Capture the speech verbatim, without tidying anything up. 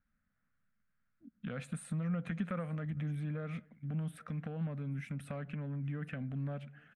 Ya işte sınırın öteki tarafındaki dürziler bunun sıkıntı olmadığını düşünüp sakin olun diyorken bunlar